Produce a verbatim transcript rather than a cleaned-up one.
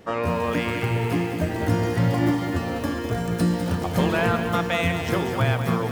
I pulled out my banjo after a